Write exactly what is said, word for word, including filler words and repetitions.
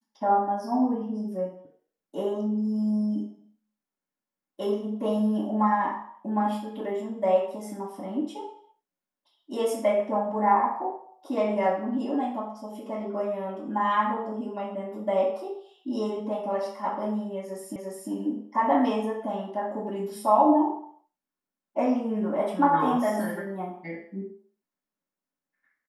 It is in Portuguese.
que é o Amazon River, ele, ele tem uma, uma estrutura de um deck assim na frente, e esse deck tem um buraco que é ligado no rio, né? Então a pessoa fica ali banhando na água do rio, mas dentro do deck, e ele tem aquelas cabaninhas assim, assim, cada mesa tem para cobrir do sol, né? É lindo, é tipo uma Nossa, tendazinha. é-